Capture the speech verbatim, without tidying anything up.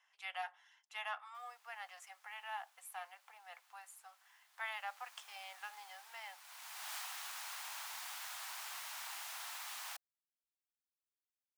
Yo era, yo era muy buena, yo siempre era, estaba en el primer puesto, pero era porque los niños me...